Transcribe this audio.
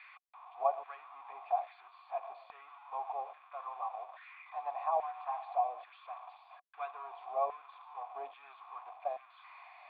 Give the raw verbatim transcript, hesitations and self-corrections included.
what rate we pay taxes at the state, local, and federal level, and then how our tax dollars are spent, whether it's roads or bridges or defense